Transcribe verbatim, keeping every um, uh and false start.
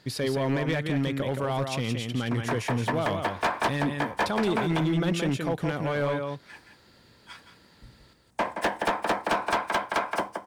You say, well, maybe I can make an overall change to my nutrition as well. And tell me, I mean, you mentioned coconut oil.